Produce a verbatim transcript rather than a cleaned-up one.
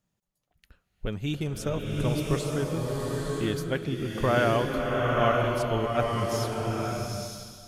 When he himself becomes frustrated, he is likely to cry out, barking over Athens.